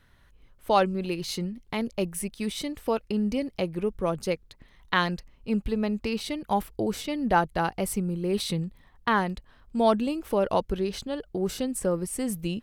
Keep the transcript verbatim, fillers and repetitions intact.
Formulation and Execution for Indian Agro Project and Implementation of Ocean Data Assimilation and Modeling for Operational Ocean Services the